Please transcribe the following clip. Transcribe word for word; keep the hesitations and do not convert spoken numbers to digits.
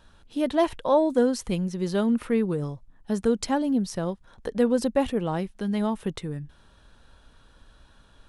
He had left all those things of his own free will, as though telling himself that there was a better life than they offered to him.